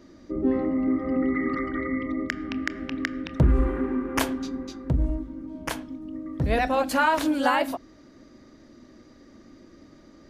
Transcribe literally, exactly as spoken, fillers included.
Reportagen live